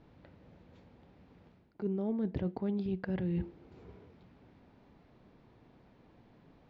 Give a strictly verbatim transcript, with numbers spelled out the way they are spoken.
гномы драконьей горы